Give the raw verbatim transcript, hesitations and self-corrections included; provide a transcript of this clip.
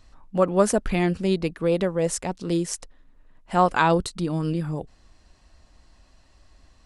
What was apparently the greater risk, at least, held out the only hope.